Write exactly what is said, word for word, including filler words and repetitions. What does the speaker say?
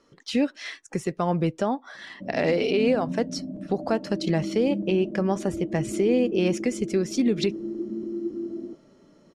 lecture, est-ce que c'est pas embêtant? Heu et en fait, pourquoi toi tu l'as fait et comment ça s'est passé? Et est-ce que c'était aussi l'objectif